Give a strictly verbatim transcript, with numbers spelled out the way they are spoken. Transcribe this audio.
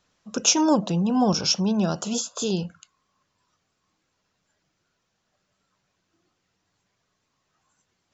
Почему ты не можешь меня отвезти?